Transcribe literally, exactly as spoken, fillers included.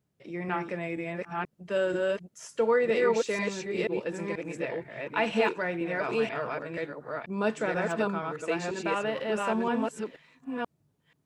you're not going to get anything on. The, the story that you're sharing with people isn't going to be there. I hate writing about my artwork. I'd much rather have a conversation about it with someone. No.